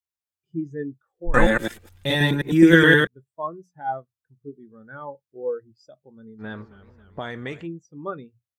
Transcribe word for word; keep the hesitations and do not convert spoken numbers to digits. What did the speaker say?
he's in Corinth, and either the funds have completely run out, or he's supplementing them by making some money